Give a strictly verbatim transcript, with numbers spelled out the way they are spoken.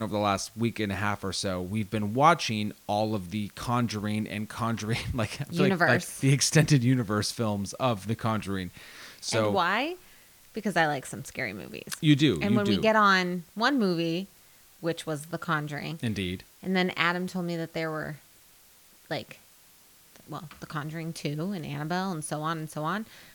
over the last week and a half or so, we've been watching all of the Conjuring and Conjuring, like, I feel universe. Like, like the extended universe films of The Conjuring. So and why? Because I like some scary movies. You do. And you when do. we get on one movie, which was The Conjuring. Indeed. And then Adam told me that there were like, well, The Conjuring two and Annabelle and so on and so on.